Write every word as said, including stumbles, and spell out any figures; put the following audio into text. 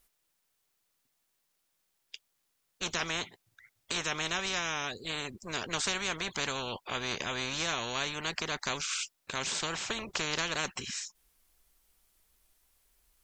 Y también, y también había, eh, no, no sé Airbnb, pero habe- había o hay una que era Couch, Couchsurfing que era gratis.